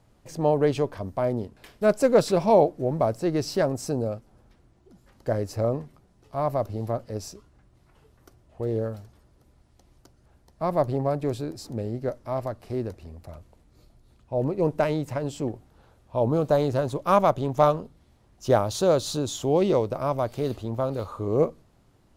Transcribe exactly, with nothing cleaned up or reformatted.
Exmor ratio combining。那这个时候我们把这个项次呢改成阿尔法平方 s，where 阿尔法平方就是每一个阿尔法 k 的平方。好，我们用单一参数。好，我们用单一参数阿尔法平方，假设是所有的阿尔法 k 的平方的和。